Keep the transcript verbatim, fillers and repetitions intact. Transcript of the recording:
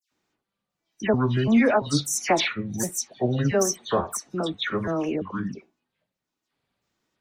The remainder of this section lists those books most familiar with you.